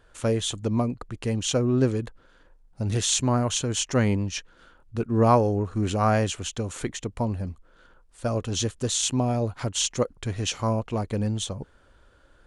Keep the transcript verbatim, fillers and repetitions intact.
The face of the monk became so livid, and his smile so strange, that Raoul, whose eyes were still fixed upon him, felt as if this smile had struck to his heart like an insult.